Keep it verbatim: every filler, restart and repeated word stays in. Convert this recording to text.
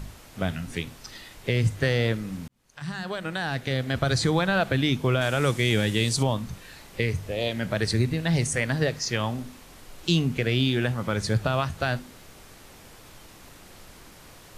Bueno, en fin. Este... Ajá, bueno, nada, que me pareció buena la película, era lo que iba, James Bond. Este, me pareció que tiene unas escenas de acción increíbles, me pareció estar bastante...